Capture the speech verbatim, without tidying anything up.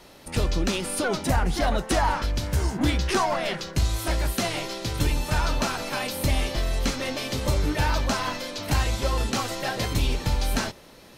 ここにそうたる山だ We going 咲かせ Spring flower 快晴夢見る僕らは太陽の下でビール